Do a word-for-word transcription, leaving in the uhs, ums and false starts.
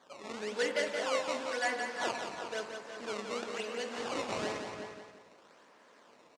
Mobile test also provides the, the, the, the, the, the, the,